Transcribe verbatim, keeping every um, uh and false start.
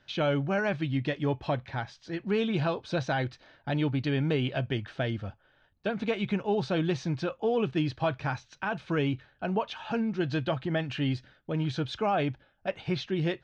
show wherever you get your podcasts. It really helps us out, and you'll be doing me a big favour. Don't forget you can also listen to all of these podcasts ad-free and watch hundreds of documentaries when you subscribe at history hit